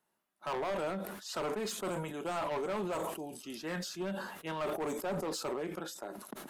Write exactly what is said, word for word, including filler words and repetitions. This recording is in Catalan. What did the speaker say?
Alhora, serveix per a millorar el grau d'autoexigència en la qualitat del servei prestat.